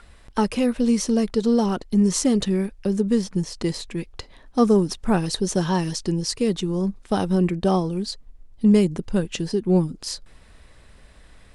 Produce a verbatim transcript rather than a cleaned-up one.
I carefully selected a lot in the center of the business district, although its price was the highest in the schedule, five hundred dollars, and made the purchase at once.